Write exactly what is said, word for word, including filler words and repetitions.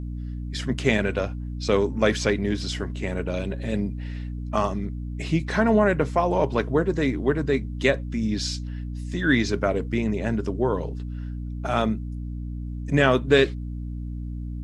he's from Canada. So LifeSite News is from Canada. And, and um, he kind of wanted to follow up, like, where did they, where did they get these theories about it being the end of the world? Um, now that